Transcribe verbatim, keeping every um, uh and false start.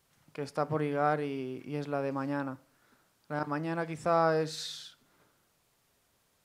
que está por llegar y, y es la de mañana. La de mañana quizá es